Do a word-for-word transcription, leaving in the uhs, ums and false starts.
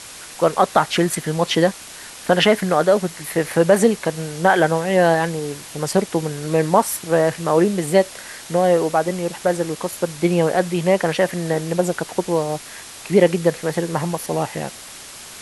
كان قطع تشيلسي في الماتش ده. فانا شايف انه اداؤه في في في بازل كان نقله نوعيه يعني في مسيرته من من مصر في المقاولين بالذات، ان هو وبعدين يروح بازل ويكسر الدنيا ويأدي هناك. انا شايف ان ان بازل كانت خطوه كبيره جدا في مسيره محمد صلاح يعني.